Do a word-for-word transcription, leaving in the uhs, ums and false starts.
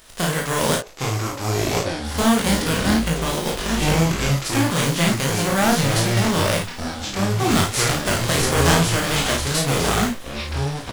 Thunderbolt it. Thunderbolt it. Flown into an uncontrollable passion. Startling Jenkins and arousing Mister Galloway. We'll not stop at a place where that sort of makeup is going on.